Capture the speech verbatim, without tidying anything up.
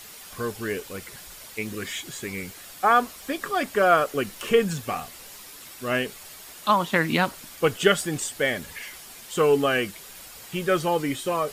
appropriate, like, English singing. Um, think like, uh, like Kids Bop, right? Oh, sure, yep. But just in Spanish. So, like, he does all these songs.